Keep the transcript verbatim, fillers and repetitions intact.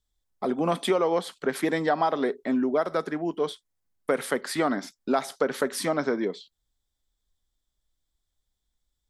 Algunos teólogos prefieren llamarle, en lugar de atributos, perfecciones, las perfecciones de Dios.